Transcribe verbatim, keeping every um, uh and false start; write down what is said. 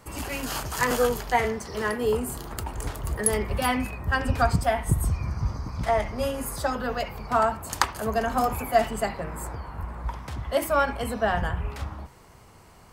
degree angle bend in our knees, and then again, hands across chest, uh, knees shoulder width apart, and we're going to hold for thirty seconds. This one is a burner.